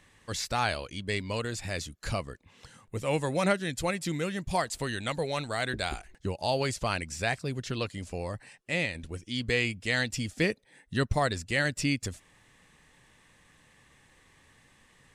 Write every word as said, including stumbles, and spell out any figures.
or style, eBay Motors has you covered. With over one hundred twenty-two million parts for your number one ride or die, you'll always find exactly what you're looking for. And with eBay Guarantee Fit, your part is guaranteed to